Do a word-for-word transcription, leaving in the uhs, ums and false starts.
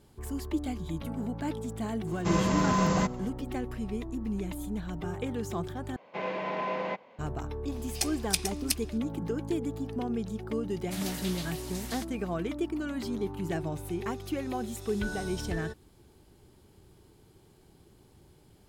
Hospitalier du groupe Agdital voit le jour à Rabat, l'hôpital privé Ibn Yassine Rabat et le centre international Rabat. Il dispose d'un plateau technique doté d'équipements médicaux de dernière génération, intégrant les technologies les plus avancées, actuellement disponibles à l'échelle internationale.